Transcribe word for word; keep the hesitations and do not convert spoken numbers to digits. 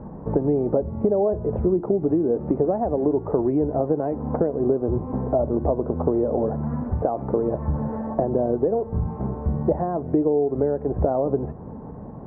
than me, but you know what? It's really cool to do this because I have a little Korean oven. I currently live in uh, the Republic of Korea or South Korea, and uh, they don't have big old American style ovens.